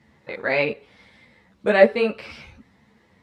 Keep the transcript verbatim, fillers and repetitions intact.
right? But I think